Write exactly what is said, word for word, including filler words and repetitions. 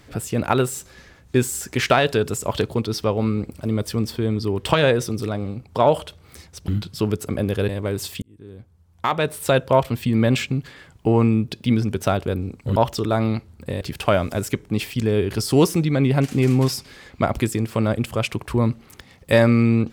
passieren. Alles ist gestaltet. Das auch der Grund ist, warum Animationsfilm so teuer ist und so lange braucht. Und so wird es am Ende relativ, weil es viel Arbeitszeit braucht von vielen Menschen und die müssen bezahlt werden. Und braucht so lange relativ teuer. Also es gibt nicht viele Ressourcen, die man in die Hand nehmen muss, mal abgesehen von der Infrastruktur. Ähm,